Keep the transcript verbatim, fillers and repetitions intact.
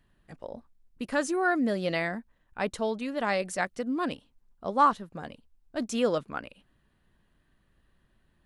Because you are a millionaire, I told you that I exacted money. A lot of money. A deal of money.